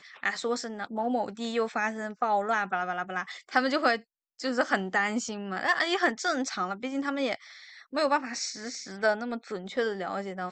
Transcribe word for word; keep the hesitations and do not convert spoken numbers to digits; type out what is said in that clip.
啊，说是呢某某地又发生暴乱，巴拉巴拉巴拉，他们就会就是很担心嘛，那也很正常了，毕竟他们也没有办法实时的那么准确的了解到